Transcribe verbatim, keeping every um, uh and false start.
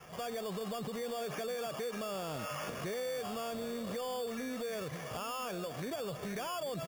Los dos van subiendo a la escalera. Tedman, Tedman y Joe Líder. Ah, los, mira, los tiraron.